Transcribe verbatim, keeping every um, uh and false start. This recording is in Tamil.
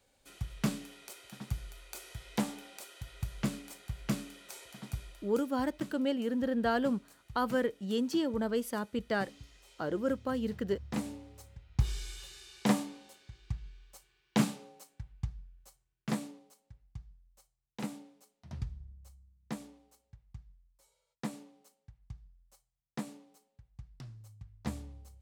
ஒரு வாரத்துக்கு மேல் இருந்திருந்தாலும் அவர் எஞ்சிய உணவை சாப்பிட்டார். அருவருப்பா இருக்குது.